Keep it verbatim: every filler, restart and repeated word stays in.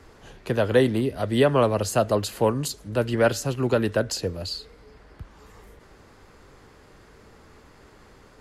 que de Grailly havia malversat els fons de diverses localitats seves.